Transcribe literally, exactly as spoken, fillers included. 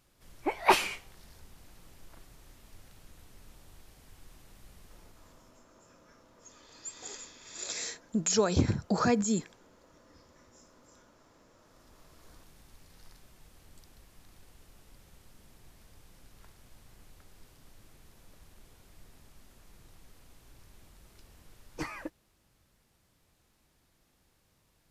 джой уходи